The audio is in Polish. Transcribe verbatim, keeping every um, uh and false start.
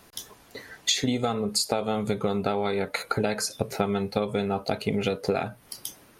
"Śliwa nad stawem wyglądała jak kleks atramentowy na takimże tle."